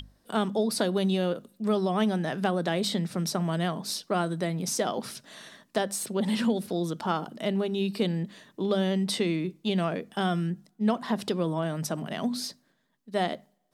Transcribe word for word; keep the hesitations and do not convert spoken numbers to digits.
um, also when you're relying on that validation from someone else rather than yourself, that's when it all falls apart. And when you can learn to, you know, um, not have to rely on someone else, that